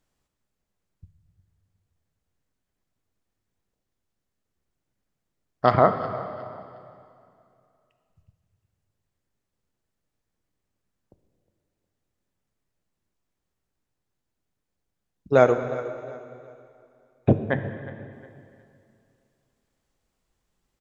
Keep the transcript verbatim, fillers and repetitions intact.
Ajá. Claro.